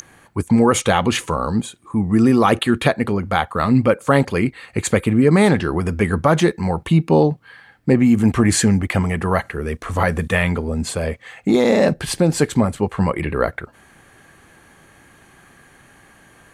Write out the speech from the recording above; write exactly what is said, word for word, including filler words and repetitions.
with more established firms who really like your technical background, but frankly, expect you to be a manager with a bigger budget, more people, maybe even pretty soon becoming a director. They provide the dangle and say, yeah, spend six months, we'll promote you to director.